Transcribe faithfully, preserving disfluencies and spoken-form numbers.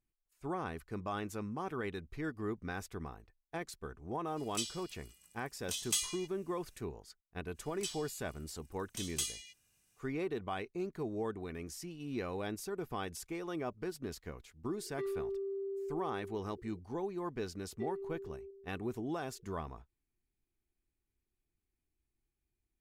Thrive combines a moderated peer group mastermind, expert one-on-one coaching, access to proven growth tools, and a twenty-four seven support community. Created by Inc award-winning C E O and certified Scaling Up business coach Bruce Eckfeldt, Thrive will help you grow your business more quickly and with less drama.